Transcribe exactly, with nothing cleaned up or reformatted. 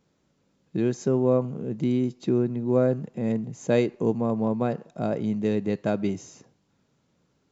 Russel Wong Lee Choon Guan and Syed Omar Mohamed are in the database